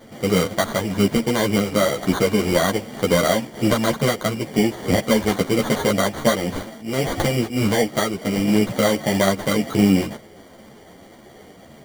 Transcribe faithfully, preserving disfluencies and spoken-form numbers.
entendeu? Passar os oitenta e nove anos da, do Ferroviário Federal, ainda mais pela casa do povo, que representa toda a sociedade cearense. Nós temos nos voltado também muito para o combate ao crime.